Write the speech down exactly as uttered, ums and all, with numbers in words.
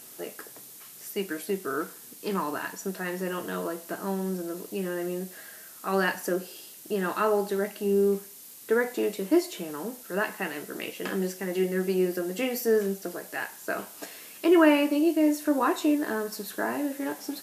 like, super, super in all that. Sometimes I don't know, like, the ohms and the, you know what I mean, all that. So, he, you know, I will direct you, direct you to his channel for that kind of information. I'm just kind of doing the reviews on the juices and stuff like that. So, anyway, thank you guys for watching. Um, subscribe if you're not subscribed.